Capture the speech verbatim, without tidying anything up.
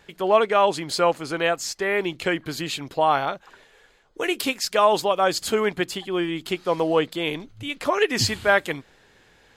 kicked a lot of goals himself as an outstanding key position player. When he kicks goals like those two in particular that he kicked on the weekend, do you kind of just sit back and